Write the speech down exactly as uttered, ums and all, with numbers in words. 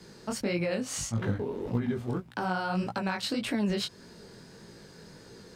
Las Vegas. Okay. Ooh. What do you do for work? Um, I'm actually transitioning